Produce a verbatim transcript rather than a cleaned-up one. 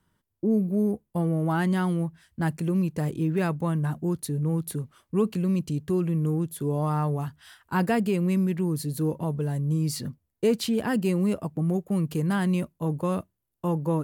ugwu ọwụwa anyanwụ na kilomita iri abụọ na otu n'otu ruo kilomita itoolu n'otu awa. Agaghị enwe mmiri ozuzo ọbụla n'izu. Echi a ga-enwe okpomọkụ nke naanị ogo ogo